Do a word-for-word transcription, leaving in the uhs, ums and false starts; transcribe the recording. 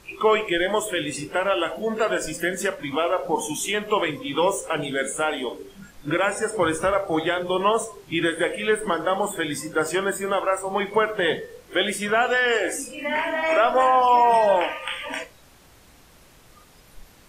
Y queremos felicitar a la Junta de Asistencia Privada por su ciento veintidós aniversario. Gracias por estar apoyándonos y desde aquí les mandamos felicitaciones y un abrazo muy fuerte. ¡Felicidades! ¡Felicidades! ¡Bravo!